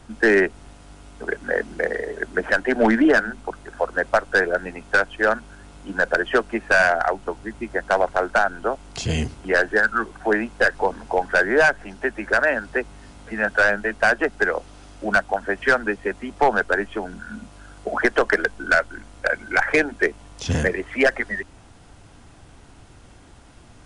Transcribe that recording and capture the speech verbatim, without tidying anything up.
de, me, me, me sentí muy bien porque formé parte de la administración y me pareció que esa autocrítica estaba faltando. Sí. Y ayer fue dicha con, con claridad, sintéticamente, sin entrar en detalles, pero una confesión de ese tipo me parece un, un gesto que la, la, la, la gente sí. merecía que me